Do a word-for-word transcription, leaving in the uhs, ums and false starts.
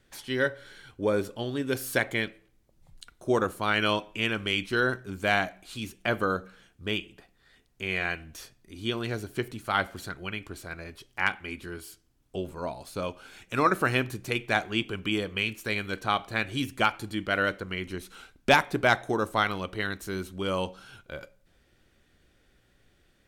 Last year was only the second quarterfinal in a major that he's ever made. And he only has a fifty-five percent winning percentage at majors overall. So in order for him to take that leap and be a mainstay in the top ten, he's got to do better at the majors. Back-to-back quarterfinal appearances will uh,